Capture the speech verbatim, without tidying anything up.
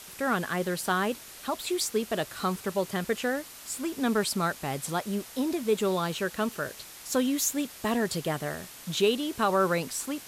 on either side helps you sleep at a comfortable temperature. Sleep Number smart beds let you individualize your comfort, so you sleep better together. J D Power ranks Sleep